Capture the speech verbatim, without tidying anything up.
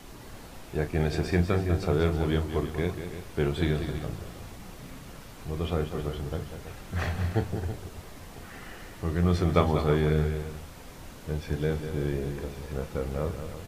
y a quienes se sientan sin saber muy bien por qué, pero siguen sentando. ¿Vosotros sabéis por qué os sentáis? ¿Por qué nos sentamos ahí en, en silencio y casi sin hacer nada?